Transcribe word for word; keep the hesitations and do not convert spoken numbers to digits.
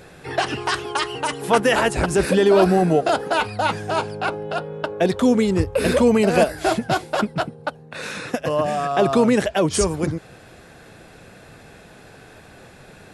فضيحة حمزة الفلالي ومومو. الكومين الكومين غ الكومين غ اوت. شوف